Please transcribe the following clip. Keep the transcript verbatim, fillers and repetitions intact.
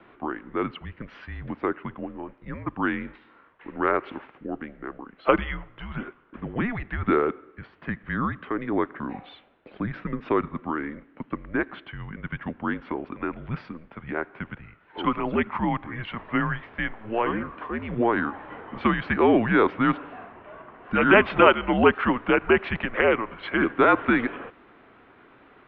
brain. That is, we can see what's actually going on in the brain when rats are forming memories. How do you do that? The way we do that is to take very tiny electrodes, place them inside of the brain, put them next to individual brain cells, and then listen to the activity. So an electrode is a very thin wire? Tiny wire. So you say, oh yes, there's... Now that's not an electrode, that Mexican hat on his head. Yeah, that thing...